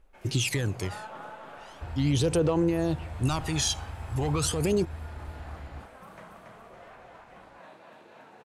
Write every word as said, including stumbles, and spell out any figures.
świętych i rzecze do mnie, napisz błogosławieni